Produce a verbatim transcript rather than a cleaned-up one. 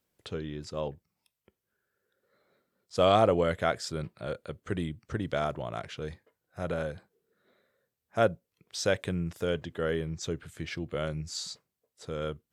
two years old. So I had a work accident, a, a pretty pretty bad one actually. Had a had second, third degree and superficial burns to